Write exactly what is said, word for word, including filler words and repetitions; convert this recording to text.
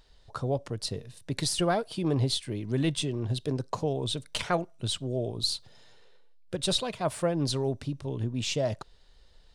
cooperative, because throughout human history, religion has been the cause of countless wars. But just like our friends are all people who we share